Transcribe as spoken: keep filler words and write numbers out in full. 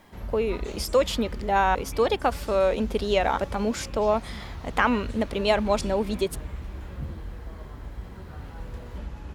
Такой источник для историков интерьера, потому что там, например, можно увидеть